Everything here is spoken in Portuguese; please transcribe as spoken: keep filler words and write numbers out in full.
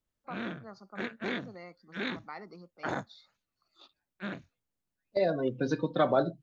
Não, só para uma empresa, né? Que você trabalha de repente. É, na empresa que eu trabalho